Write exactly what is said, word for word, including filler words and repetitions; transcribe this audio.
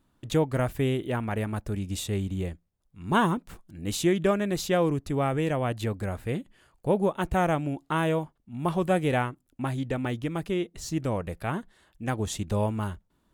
geography ya marĩa matũrigicĩirie. Map nĩcio indo nene cia ũruti wa wĩra wa geography, koguo ataaramu ayo mahũthagĩra mahinda maingĩ makĩcithondeka na gũcithoma.